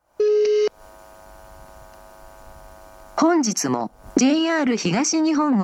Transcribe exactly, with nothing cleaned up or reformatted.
本日も ジェイアール 東日本